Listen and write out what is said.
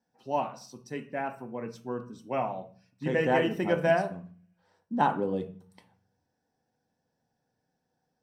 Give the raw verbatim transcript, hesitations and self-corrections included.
plus. So take that for what it's worth as well. Do you take make anything of that? Not really.